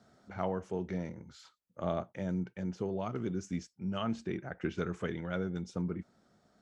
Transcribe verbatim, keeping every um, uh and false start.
powerful gangs. Uh, and, and so a lot of it is these non-state actors that are fighting rather than somebody